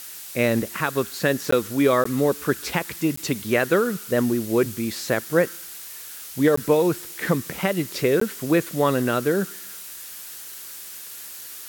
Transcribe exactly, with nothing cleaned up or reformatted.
and have a sense of we are more protected together than we would be separate. We are both competitive with one another,